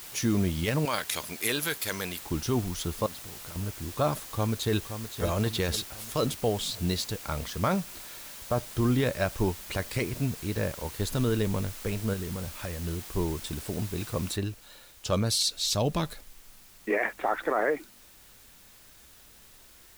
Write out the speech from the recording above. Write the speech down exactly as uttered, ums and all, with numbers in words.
tyvende januar klokken elleve kan man i Kulturhuset Fredensborg Gamle Biograf komme til Børnejazz Fredensborgs næste arrangement. Badulja er på plakaten. Et af orkestermedlemmerne, bandmedlemmerne, har jeg med på telefon. Velkommen til, Thomas Saubak. Ja, tak skal du have.